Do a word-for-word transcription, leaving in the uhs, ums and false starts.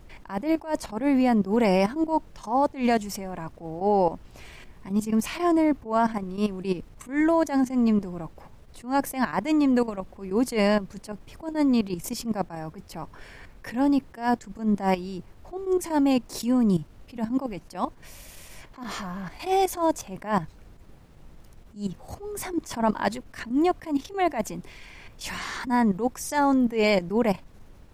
아들과 저를 위한 노래 한 곡 더 들려주세요라고. 아니 지금 사연을 보아하니 우리 불로장생님도 그렇고 중학생 아드님도 그렇고 요즘 부쩍 피곤한 일이 있으신가 봐요. 그쵸? 그러니까 두 분 다 이 홍삼의 기운이 필요한 거겠죠? 하하, 해서 제가 이 홍삼처럼 아주 강력한 힘을 가진 시원한 록 사운드의 노래